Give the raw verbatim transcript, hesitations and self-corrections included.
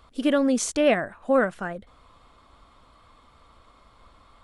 He could only stare, horrified.